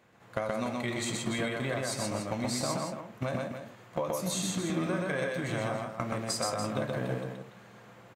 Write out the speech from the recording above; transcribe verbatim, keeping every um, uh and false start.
Caso não queira instituir a criação da comissão, né, pode-se instituir no decreto já anexado no decreto.